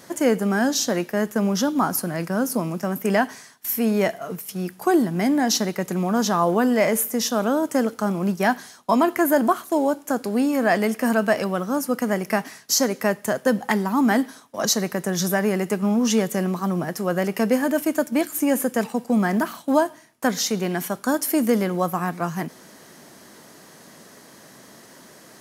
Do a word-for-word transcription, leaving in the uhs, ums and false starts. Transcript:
إدماج شركة مجمع سونيلغاز والمتمثلة في في كل من شركة المراجعة والاستشارات القانونية ومركز البحث والتطوير للكهرباء والغاز وكذلك شركة طب العمل وشركة الجزائرية لتكنولوجيا المعلومات، وذلك بهدف تطبيق سياسة الحكومة نحو ترشيد النفقات في ظل الوضع الراهن.